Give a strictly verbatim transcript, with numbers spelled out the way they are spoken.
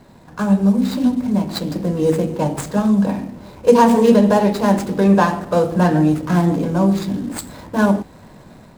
our emotional connection to the music gets stronger. It has an even better chance to bring back both memories and emotions. Now,